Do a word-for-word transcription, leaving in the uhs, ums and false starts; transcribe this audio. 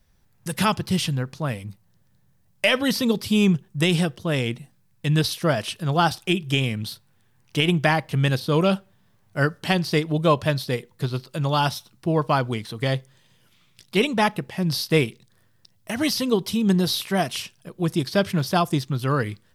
the competition they're playing. Every single team they have played in this stretch, in the last eight games, dating back to Minnesota, or Penn State, we'll go Penn State, because it's in the last four or five weeks, okay? Dating back to Penn State, every single team in this stretch, with the exception of Southeast Missouri,